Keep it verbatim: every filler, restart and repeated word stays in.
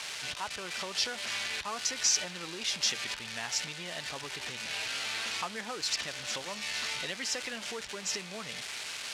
in popular culture, politics, and the relationship between mass media and public opinion. I'm your host, Kevin Fulham, and every second and fourth Wednesday morning,